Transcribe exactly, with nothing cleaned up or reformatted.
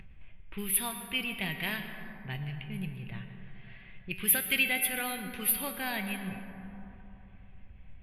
부서뜨리다가 맞는 표현입니다. 이 부서뜨리다처럼 부서가 아닌